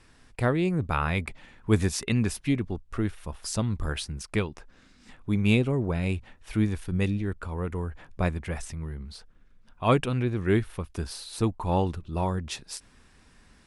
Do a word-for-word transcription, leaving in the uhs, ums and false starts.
Carrying the bag, with its indisputable proof of some person's guilt, we made our way through the familiar corridor by the dressing rooms, out under the roof of the so-called large